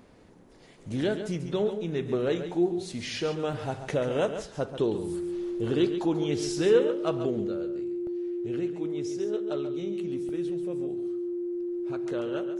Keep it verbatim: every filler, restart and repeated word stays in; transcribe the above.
Gratidão em hebraico se chama Hakarat Hatov, reconhecer a bondade, reconhecer alguém que lhe fez um favor. Hakarat